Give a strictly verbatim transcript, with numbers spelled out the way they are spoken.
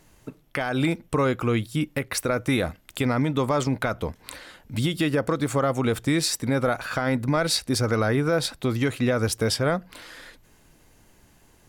καλή προεκλογική εκστρατεία και να μην το βάζουν κάτω. Βγήκε για πρώτη φορά βουλευτής στην έδρα Χάιντμαρς της Αδελαΐδας το δύο χιλιάδες τέσσερα